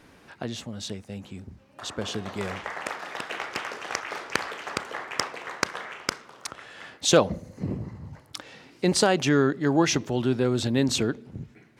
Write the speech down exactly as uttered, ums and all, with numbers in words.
I just want to say thank you, especially to Gail. So, inside your, your worship folder, there was an insert